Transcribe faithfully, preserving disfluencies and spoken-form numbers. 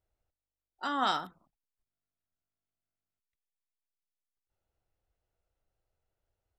Aa,